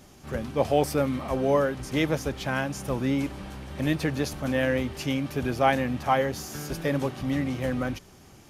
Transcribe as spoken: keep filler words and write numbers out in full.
The Wholesome Awards gave us a chance to lead an interdisciplinary team to design an entire sustainable community here in Montreal.